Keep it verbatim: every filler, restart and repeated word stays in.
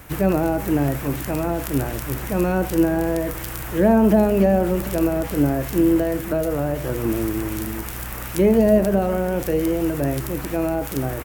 come out tonight, won't you come out tonight, won't you come out tonight? Round town gals, won't you come out tonight and dance by the light of the moon? Give you half a dollar and I'll pay you in the bank, won't you come out tonight?